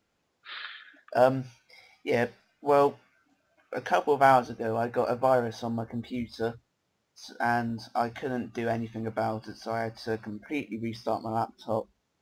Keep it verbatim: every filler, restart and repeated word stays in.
Um, yeah, well, a couple of hours ago I got a virus on my computer and I couldn't do anything about it, so I had to completely restart my laptop